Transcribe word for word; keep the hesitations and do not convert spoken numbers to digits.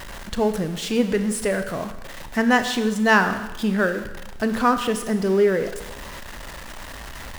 told him she had been hysterical, and that she was now, he heard, unconscious and delirious.